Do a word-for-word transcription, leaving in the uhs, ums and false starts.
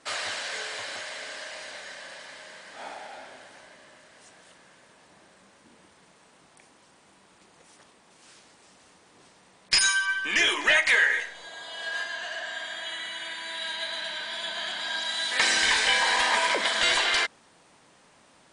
New record!